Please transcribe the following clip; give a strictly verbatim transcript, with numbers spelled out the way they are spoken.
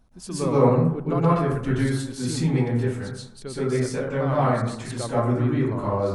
This alone would not have produced the seeming indifference, so they set their minds to discover the real cause